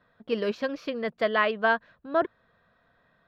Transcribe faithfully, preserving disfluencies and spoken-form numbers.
ꯂꯣꯏꯁꯪꯁꯤꯡꯅ ꯆꯂꯥꯏꯕ ꯃꯔꯨ